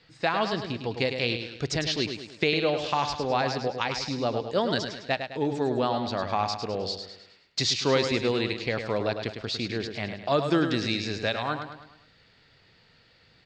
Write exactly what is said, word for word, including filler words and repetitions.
thousand people get a potentially fatal, hospitalizable I C U-level illness that overwhelms our hospitals, destroys the ability to care for elective procedures and other diseases that aren't